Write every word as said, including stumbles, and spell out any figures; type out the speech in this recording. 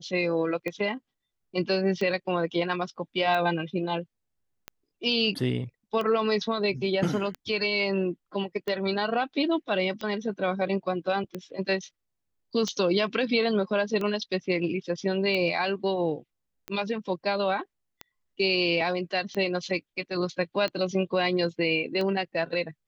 clase o lo que sea. Entonces era como de que ya nada más copiaban al final. Y Sí, por lo mismo de que ya solo quieren como que terminar rápido para ya ponerse a trabajar en cuanto antes. Entonces, justo, ya prefieren mejor hacer una especialización de algo más enfocado a que aventarse, no sé, qué te gusta, cuatro o cinco años de, de una carrera.